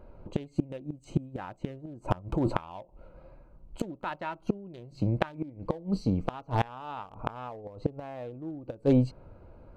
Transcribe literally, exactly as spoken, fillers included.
追星的一期牙签日常吐槽，祝大家猪年行大运，恭喜发财啊！啊，我现在录的这一期